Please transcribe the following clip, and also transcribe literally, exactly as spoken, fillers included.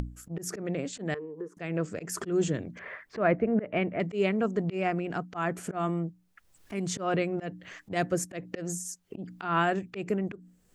discrimination and this kind of exclusion. So I think the end, at the end of the day, I mean, apart from ensuring that their perspectives are taken into